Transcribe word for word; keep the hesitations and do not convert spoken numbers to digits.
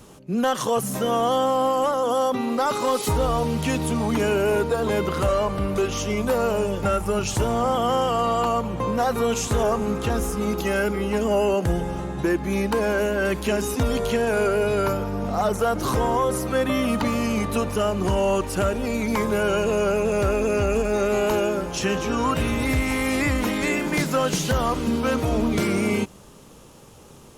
نخواستم نخواستم که توی دلت غم بشینه، نذاشتم نذاشتم کسی گریه‌امو ببینه، کسی که ازت خواست بری بی تو تنها ترینه. چجوری میذاشتم بمونی